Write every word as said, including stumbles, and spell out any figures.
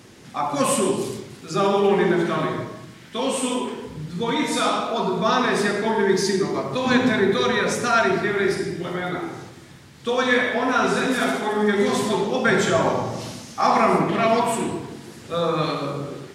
A ko su Zavulun i Neftalin? To su dvojica od dvanaest Jakovljevih sinova. To je teritorija starih jevrejskih plemena. To je ona zemlja koju je Gospod obećao Avramu, praocu,